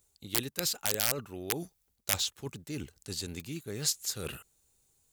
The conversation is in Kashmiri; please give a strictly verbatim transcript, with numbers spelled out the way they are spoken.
ییٚلہِ تس عیال روو، تس پھُٹ دِل تہٕ زِندگی گٔیَس ژھٔر۔